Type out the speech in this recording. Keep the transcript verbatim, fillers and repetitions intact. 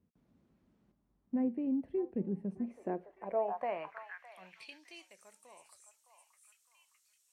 Na i fynd rhywbryd wythnos nesaf ar ôl deg, ond cyn deuddeg o'r gloch.